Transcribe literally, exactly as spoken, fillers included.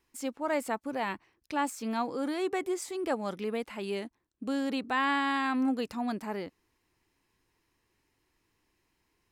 माखासे फरायसाफोरा क्लास सिङाव ओरैबादि सुइंगाम अरग्लिबाय थायो, बोरैबा मुगैथाव मोनथारो!